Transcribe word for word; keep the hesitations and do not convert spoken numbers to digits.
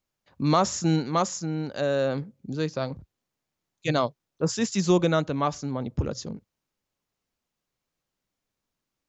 Massen Massen äh, wie soll ich sagen? Genau, das ist die sogenannte Massenmanipulation.